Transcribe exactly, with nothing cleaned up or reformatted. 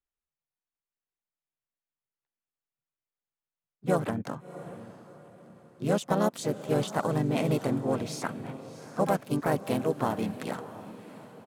Johdanto. Jospa lapset, joista olemme eniten huolissamme, ovatkin kaikkein lupaavimpia.